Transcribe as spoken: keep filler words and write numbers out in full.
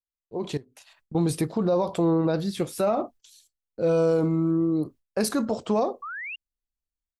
Ok. Bon, mais c'était cool d'avoir ton avis sur ça. Euh, est-ce que pour toi,